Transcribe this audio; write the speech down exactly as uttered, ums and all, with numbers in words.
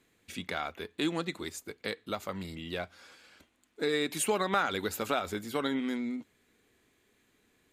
e una di queste è la famiglia. Eh, ti suona male questa frase? Ti suona in...